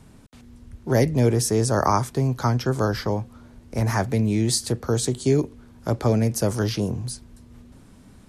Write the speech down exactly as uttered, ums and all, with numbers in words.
Red notices are often controversial and have been used to persecute opponents of regimes.